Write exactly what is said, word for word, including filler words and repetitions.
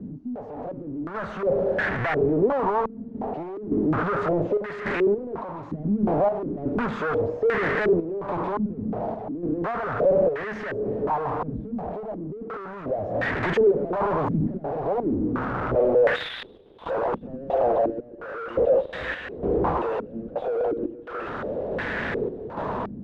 صحة Ignacio Barrionuevo, que cumplió funciones en una comisaría legal en Patricio, se determinó que le negaba las pertenencias a las personas que eran detenidas. Escuchen las palabras del fiscal Aragón.